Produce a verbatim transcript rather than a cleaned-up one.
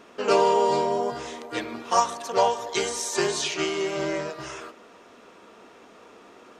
Hallo, im Hartloch ist es schier.